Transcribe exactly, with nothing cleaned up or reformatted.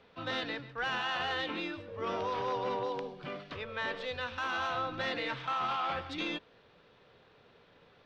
Many pride you've broke. Imagine how many hearts you